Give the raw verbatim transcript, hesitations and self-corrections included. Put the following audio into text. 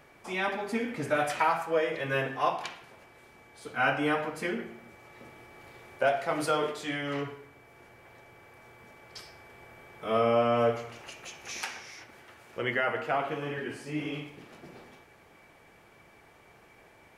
the amplitude because that's halfway and then up. So add the amplitude. That comes out to uh, let me grab a calculator to see.